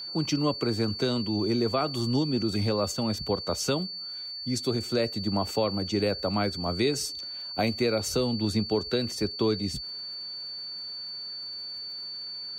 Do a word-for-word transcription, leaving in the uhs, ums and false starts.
continua apresentando elevados números em relação à exportação. Isto reflete de uma forma direta, mais uma vez, a interação dos importantes setores